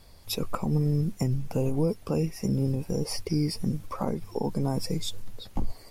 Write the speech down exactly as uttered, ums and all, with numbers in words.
So common in the workplace, in universities and private organizations.